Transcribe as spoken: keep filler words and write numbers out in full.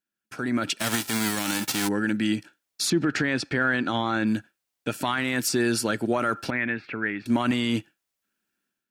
pretty much everything we run into. We're going to be super transparent on the finances, like what our plan is to raise money,